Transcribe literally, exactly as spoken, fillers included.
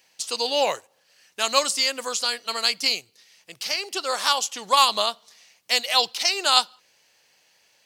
to the Lord. Now notice the end of verse nine, number nineteen. And came to their house to Ramah, and Elkanah